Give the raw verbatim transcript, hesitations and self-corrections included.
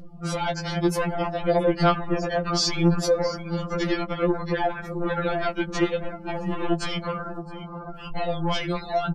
Besides that, it's like nothing every company's ever seen before. But again, I look at it, where I have to dig a little deeper. All right, on.